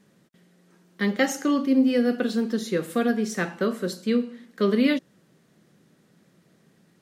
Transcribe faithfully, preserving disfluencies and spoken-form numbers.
En cas que l'últim dia de presentació fóra dissabte o festiu, caldria